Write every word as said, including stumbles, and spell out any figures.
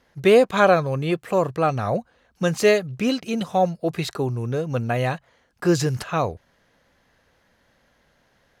बे भारा न'नि फ्ल'र प्लानआव मोनसे बिल्ट-इन ह'म अफिसखौ नुनो मोननाया गोजोनथाव।